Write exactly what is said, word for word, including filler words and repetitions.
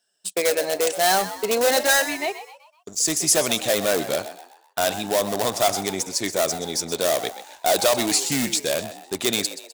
Much bigger than it is now. Did he win a Derby, Nick? In sixty-seven he came over and he won the one thousand guineas, the two thousand guineas and the Derby. Uh, Derby was huge then. The guineas